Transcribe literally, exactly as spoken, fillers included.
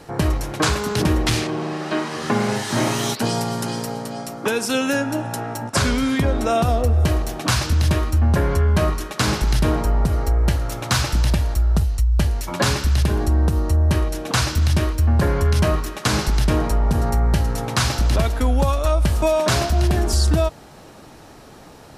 There's a limit to your love. Like a waterfall in slow.